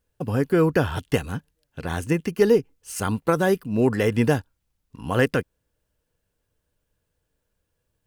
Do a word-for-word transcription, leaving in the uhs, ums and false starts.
भएको एउटा हत्यामा राजनीतिज्ञले साम्प्रदायिक मोड ल्याइदिँदा मलाई त